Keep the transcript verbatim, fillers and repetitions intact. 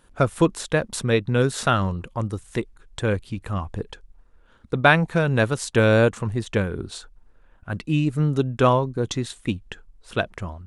Her footsteps made no sound on the thick Turkey carpet. The banker never stirred from his doze, and even the dog at his feet slept on.